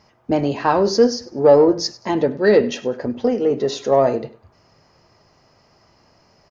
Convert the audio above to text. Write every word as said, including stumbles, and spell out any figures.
Many houses, roads, and a bridge were completely destroyed.